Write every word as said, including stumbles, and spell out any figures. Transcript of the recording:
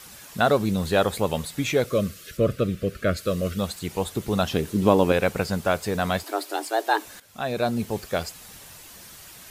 Na rovinu s Jaroslavom Spišiakom, športový podcast o možnosti postupu našej futbalovej reprezentácie na majstrovstvá sveta a aj ranný podcast.